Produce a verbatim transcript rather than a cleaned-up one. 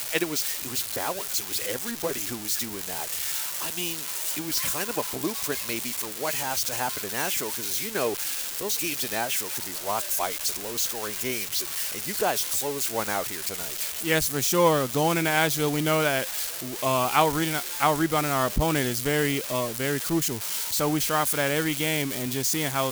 And it was it was balanced. It was everybody who was doing that. I mean, it was kind of a blueprint maybe for what has to happen in Nashville, because as you know, those games in Nashville could be rock fights and low-scoring games, and, and you guys closed one out here tonight. Yes, for sure. Going into Nashville, we know that uh, our, reading, our rebounding our opponent is very, uh, very crucial. So we strive for that every game, and just seeing how